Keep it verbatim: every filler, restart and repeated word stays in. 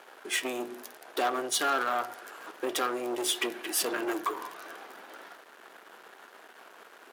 Sri Damansara, Returning District, Selangor.